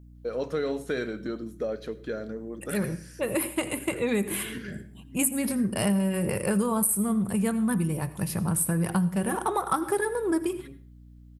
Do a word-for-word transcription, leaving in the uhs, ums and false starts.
E, otoyol seyrediyoruz daha çok yani burada. Evet. Evet. İzmir'in e, doğasının yanına bile yaklaşamaz tabii Ankara. Ama Ankara'nın da bir